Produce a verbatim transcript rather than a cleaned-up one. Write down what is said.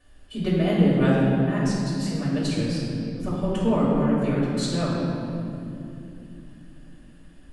She demanded rather than asked to see my mistress, with a hauteur born of the Arctic snow.